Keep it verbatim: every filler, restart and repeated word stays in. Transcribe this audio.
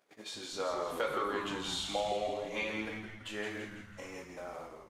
This is uh, Feather Ridge's small hand jig, and uh,